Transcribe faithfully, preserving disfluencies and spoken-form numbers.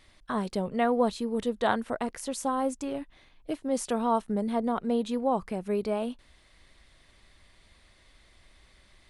I don't know what you would have done for exercise, dear, if Mister Hoffman had not made you walk every day.